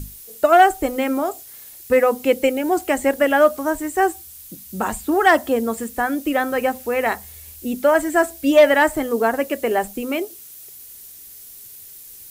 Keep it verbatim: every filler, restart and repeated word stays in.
todas tenemos, pero que tenemos que hacer de lado todas esas basura que nos están tirando allá afuera y todas esas piedras en lugar de que te lastimen.